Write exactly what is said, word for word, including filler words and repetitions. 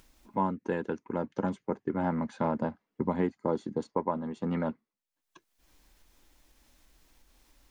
Maanteedelt tuleb transporti vähemaks saada juba heitgaasidest vabanemise nimel.